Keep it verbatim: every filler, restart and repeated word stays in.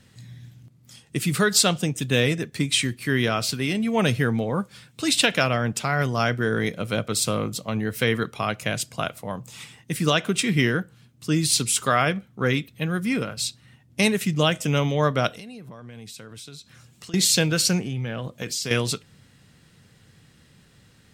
If you've heard something today that piques your curiosity and you want to hear more, please check out our entire library of episodes on your favorite podcast platform. If you like what you hear, please subscribe, rate, and review us. And if you'd like to know more about any of our many services, please send us an email at sales